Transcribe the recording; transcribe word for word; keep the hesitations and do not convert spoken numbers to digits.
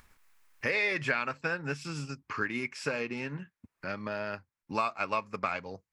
Hey, Jonathan, this is pretty exciting. I'm uh, lo- I love the Bible.